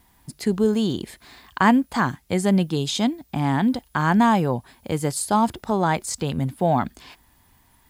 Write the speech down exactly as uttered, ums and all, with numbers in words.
to believe. 않다 is a negation and 않아요 is a soft, polite statement form.